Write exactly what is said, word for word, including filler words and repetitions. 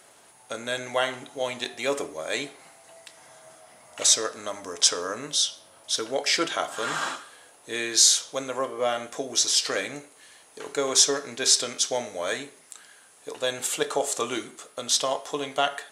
and then wind, wind it the other way a certain number of turns. So what should happen is when the rubber band pulls the string, it will go a certain distance one way, it will then flick off the loop and start pulling back